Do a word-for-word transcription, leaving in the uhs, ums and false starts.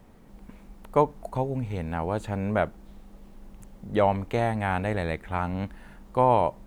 ก็เขาคงเห็นนะว่าฉันแบบยอมแก้งานได้หลายๆครั้งก็